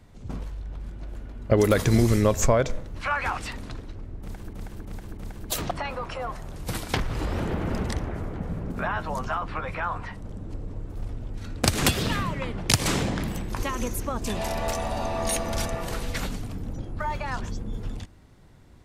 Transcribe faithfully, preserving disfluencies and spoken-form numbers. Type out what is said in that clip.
I would like to move and not fight. Frag out. Tango killed. That one's out for the count. Firing. Target spotted. Frag out.